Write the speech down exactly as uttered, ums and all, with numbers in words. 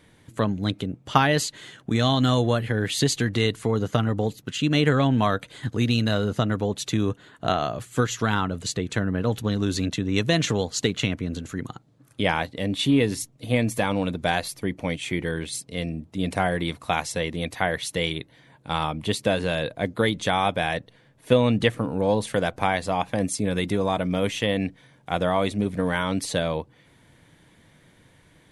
From Lincoln Pius, we all know what her sister did for the Thunderbolts, but she made her own mark, leading uh, the Thunderbolts to uh, first round of the state tournament, ultimately losing to the eventual state champions in Fremont. Yeah, and she is hands down one of the best three-point shooters in the entirety of Class A, the entire state. Um, just does a, a great job at filling different roles for that Pius offense. You know, they do a lot of motion. Uh, they're always moving around, so